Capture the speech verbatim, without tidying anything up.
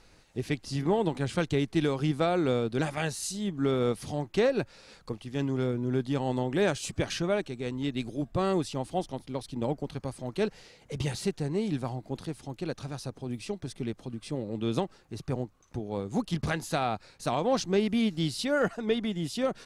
Effectivement, donc un cheval qui a été le rival de l'invincible Frankel, comme tu viens de nous le, nous le dire en anglais, un super cheval qui a gagné des groupes un aussi en France lorsqu'il ne rencontrait pas Frankel. Eh bien cette année, il va rencontrer Frankel à travers sa production, parce que les productions auront deux ans. Espérons pour vous qu'il prenne sa, sa revanche. Maybe this year, maybe this year.